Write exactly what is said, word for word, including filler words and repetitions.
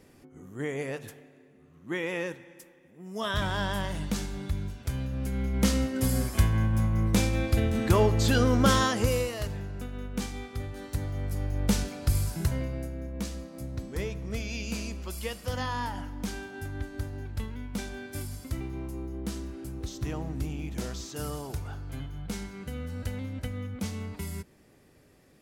Red, red wine. Go to my head. Make me forget that I still need her so.